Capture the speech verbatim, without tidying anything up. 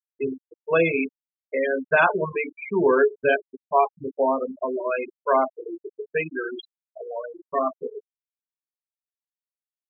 is the plane, and that will make sure that the top and the bottom align properly, that the fingers align properly.